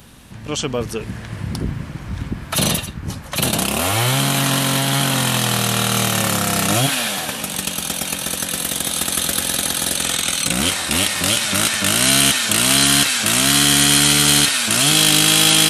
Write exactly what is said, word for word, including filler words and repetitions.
Proszę bardzo.